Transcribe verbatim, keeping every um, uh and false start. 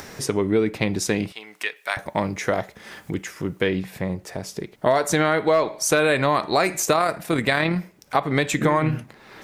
So we're really keen to see him get back on track, which would be fantastic. All right, Simo. Well, Saturday night, late start for the game up at Metricon. Mm.